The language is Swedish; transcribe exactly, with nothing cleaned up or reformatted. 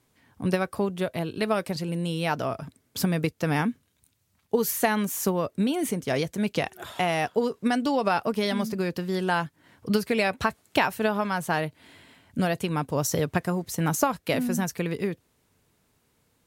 Om det var Kodjo, eller det var kanske Linnea då, som jag bytte med. Och sen så minns inte jag jättemycket. Eh, och, men då var okej, okay, jag måste gå ut och vila. Och då skulle jag packa, för då har man så här några timmar på sig och packa ihop sina saker. Mm. För sen skulle vi ut